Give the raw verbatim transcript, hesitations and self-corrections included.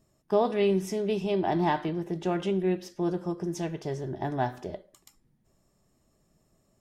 Goldring soon became unhappy with the Georgian group's political conservatism and left it.